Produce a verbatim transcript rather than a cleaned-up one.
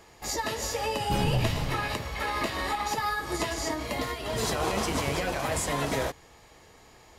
伤心，想不想像表演？想要跟姐姐一样赶快生一个。